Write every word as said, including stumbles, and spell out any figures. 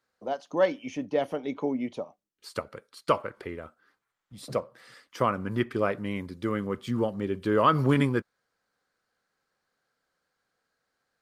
That's great. You should definitely call Utah. Stop it. Stop it, Peter. You stop trying to manipulate me into doing what you want me to do. I'm winning the